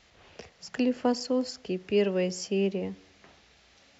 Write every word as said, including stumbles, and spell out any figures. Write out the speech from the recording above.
склифосовский первая серия